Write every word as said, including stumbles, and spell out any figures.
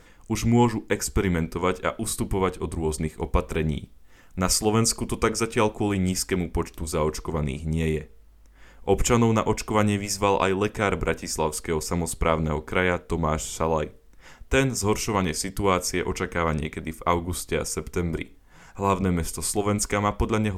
už môžu experimentovať a ustupovať od rôznych opatrení. Na Slovensku to tak zatiaľ kvôli nízkemu počtu zaočkovaných nie je. Občanov na očkovanie vyzval aj lekár Bratislavského samosprávneho kraja Tomáš Salaj. Ten zhoršovanie situácie očakáva niekedy v auguste a septembri. Hlavné mesto Slovenska má podľa neho